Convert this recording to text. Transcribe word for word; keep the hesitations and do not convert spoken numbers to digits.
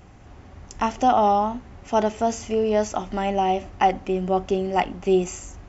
after all for the first few years of my life I'd been walking like this